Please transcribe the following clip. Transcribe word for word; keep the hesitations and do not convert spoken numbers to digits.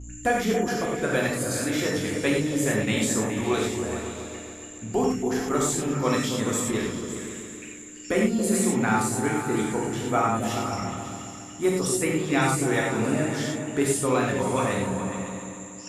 Takže už od tebe nechce slyšet, že peníze nejsou důležité. Buď už prosím konečně dospělý. Peníze jsou nástroj, který používáme všichni. Je to stejný nástroj jako nůž, pistole nebo oheň.